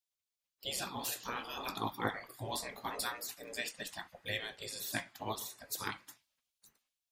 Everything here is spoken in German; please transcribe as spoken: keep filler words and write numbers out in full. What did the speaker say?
Diese Aussprache hat auch einen großen Konsens hinsichtlich der Probleme dieses Sektors gezeigt.